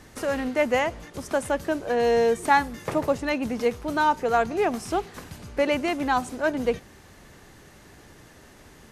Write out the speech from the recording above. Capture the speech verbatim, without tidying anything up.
Önünde de usta sakın e, sen çok hoşuna gidecek. Bu ne yapıyorlar biliyor musun? Belediye binasının önündeki